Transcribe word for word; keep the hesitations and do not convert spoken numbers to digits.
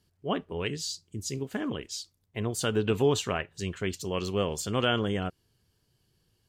white boys in single families. And also the divorce rate has increased a lot as well. So not only are